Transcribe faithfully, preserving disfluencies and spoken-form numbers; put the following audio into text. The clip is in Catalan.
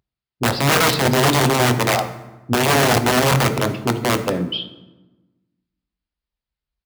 La seva residència és molt natural, més amenaçada pel transcurs del temps.